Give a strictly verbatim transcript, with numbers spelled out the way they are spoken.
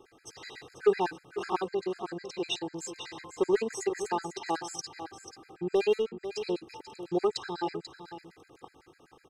Prevent cognitive limitations. The Link Success Test may take more time